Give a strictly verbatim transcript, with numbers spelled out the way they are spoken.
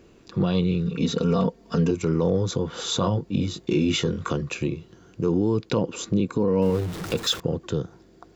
Mining is allowed under the laws of Southeast Asian country, the world's top nickel ore exporter.